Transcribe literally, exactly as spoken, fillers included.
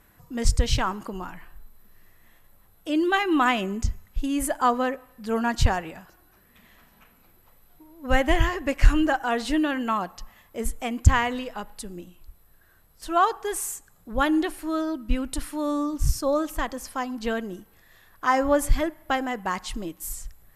Mister Shyam Kumar. In my mind, he's our Dronacharya. Whether I become the Arjun or not is entirely up to me. Throughout this wonderful, beautiful, soul-satisfying journey, I was helped by my batchmates.